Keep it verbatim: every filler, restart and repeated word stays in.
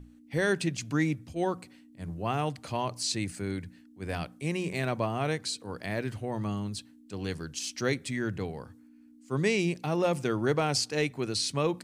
heritage breed pork, and wild-caught seafood without any antibiotics or added hormones, delivered straight to your door. For me, I love their ribeye steak with a smoke